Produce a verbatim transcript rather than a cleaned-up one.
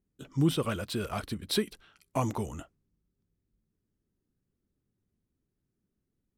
muserelateret aktivitet omgående.